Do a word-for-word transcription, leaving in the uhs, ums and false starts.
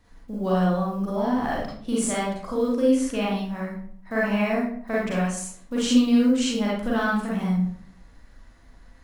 "Well, I'm glad," he said, coldly scanning her, her hair, her dress, which she knew she had put on for him.